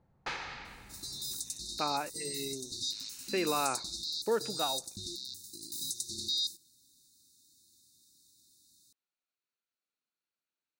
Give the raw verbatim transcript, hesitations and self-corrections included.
Tá, é, sei lá, Portugal.